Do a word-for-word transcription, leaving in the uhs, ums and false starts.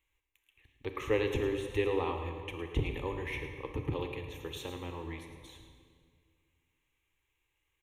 The creditors did allow him to retain ownership of the Pelicans for sentimental reasons.